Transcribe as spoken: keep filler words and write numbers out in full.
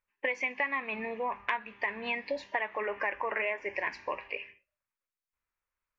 presentan a menudo aditamientos para colocar correas de transporte.